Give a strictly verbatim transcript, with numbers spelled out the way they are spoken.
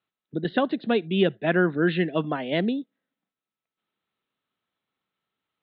But the Celtics might be a better version of Miami.